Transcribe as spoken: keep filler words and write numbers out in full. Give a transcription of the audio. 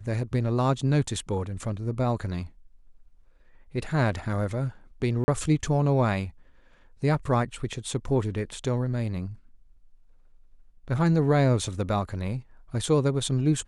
there had been a large notice board in front of the balcony. It had, however, been roughly torn away, the uprights which had supported it still remaining. Behind the rails of the balcony I saw there were some loose